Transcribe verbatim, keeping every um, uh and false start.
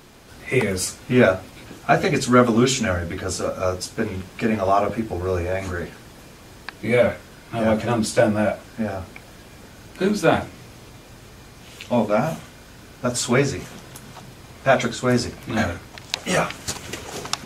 is. Yeah. I think it's revolutionary because uh, it's been getting a lot of people really angry. Yeah. No, yeah. I can understand that. Yeah. Who's that? Oh, that? That's Swayze. Patrick Swayze. Yeah. Yeah.